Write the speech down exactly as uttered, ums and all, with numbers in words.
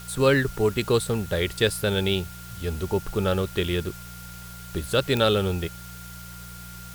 Miss world పోటీ కోసం diet చేస్తానని ఎందుకు ఒప్పుకున్నానో తెలియదు. పిజ్జా తినాలనుంది.